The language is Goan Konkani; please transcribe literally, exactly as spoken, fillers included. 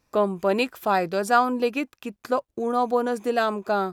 कंपनीक फायदो जावन लेगीत कितलो उणो बोनस दिला आमकां.